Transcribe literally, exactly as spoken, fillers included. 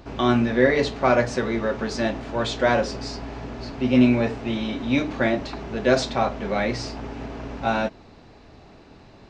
on the various products that we represent for Stratasys, beginning with the U-Print, the desktop device. Uh,